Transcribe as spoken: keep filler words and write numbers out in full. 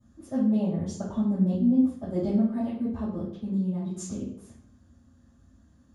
of manners upon the maintenance of the democratic republic in the United States.